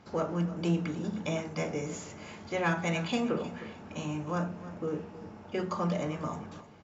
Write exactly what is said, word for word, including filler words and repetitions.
what would they be? And that is giraffe and a kangaroo. And what would you call the animal?